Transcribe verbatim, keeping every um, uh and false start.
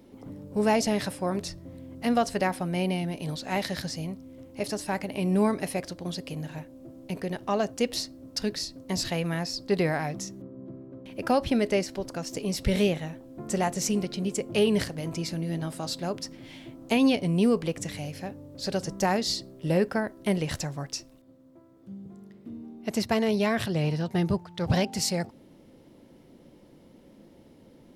Hoe wij zijn gevormd en wat we daarvan meenemen in ons eigen gezin, heeft dat vaak een enorm effect op onze kinderen. En kunnen alle tips, trucs en schema's de deur uit. Ik hoop je met deze podcast te inspireren, te laten zien dat je niet de enige bent die zo nu en dan vastloopt en je een nieuwe blik te geven, zodat het thuis leuker en lichter wordt. Het is bijna een jaar geleden dat mijn boek Doorbreek de Cirkel